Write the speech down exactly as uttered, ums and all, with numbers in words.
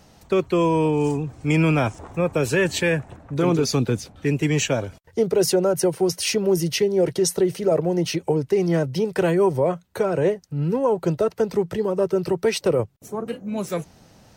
Totul minunat. Nota zece. De unde sunteți? Din Timișoara. Impresionați au fost și muzicienii Orchestrei Filarmonicii Oltenia din Craiova, care nu au cântat pentru prima dată într-o peșteră. Foarte frumos.